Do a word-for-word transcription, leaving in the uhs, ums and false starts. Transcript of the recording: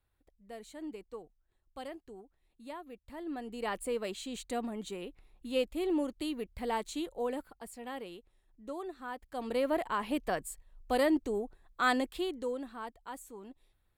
दर्शन देतो, परंतु या विठ्ठल मंदिराचे वैशिष्ट्य म्हणजे येथील मूर्ती विठ्ठलाची ओळख असणारे दोन हात कमरेवर आहेतच, परंतु आणखी दोन हात असून